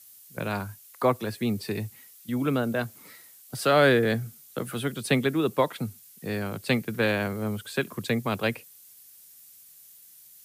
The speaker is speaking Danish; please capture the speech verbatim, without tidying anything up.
hvad der er et godt glas vin til julemaden der. Og så, øh, så har vi forsøgt at tænke lidt ud af boksen, øh, og tænkt lidt, hvad, hvad jeg måske selv kunne tænke mig at drikke.